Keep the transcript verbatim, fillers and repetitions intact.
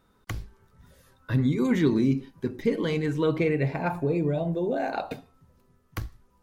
Unusually, the pit lane is located halfway round the lap.